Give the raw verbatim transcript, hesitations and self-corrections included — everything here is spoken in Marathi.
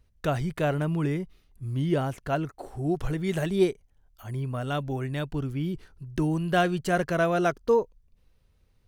काही कारणामुळे मी आजकाल खूप हळवी झालीये आणि मला बोलण्यापूर्वी दोनदा विचार करावा लागतो.